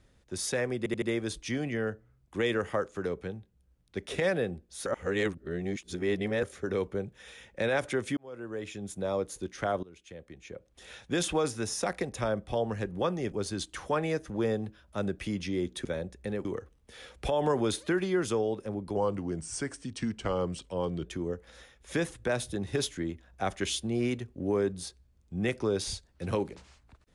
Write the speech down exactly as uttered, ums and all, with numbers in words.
the Sammy Davis Junior Greater Hartford Open, the Canon Medford Open, and after a few more iterations, now it's the Travelers Championship. This was the second time Palmer had won the, it was his twentieth win on the P G A Tour event, and it were. Palmer was thirty years old and would go on to win sixty-two times on the tour, fifth best in history after Snead, Woods, Nicklaus, and Hogan.